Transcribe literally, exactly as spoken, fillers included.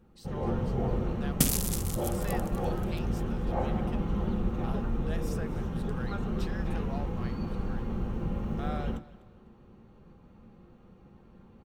Stories. Now, he said what hates the Dominican. Uh, that segment was great. Jericho all night was great. Uh,